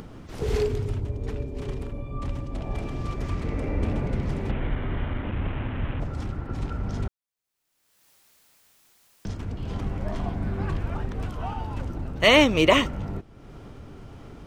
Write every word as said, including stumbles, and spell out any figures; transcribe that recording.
Eh, mirad.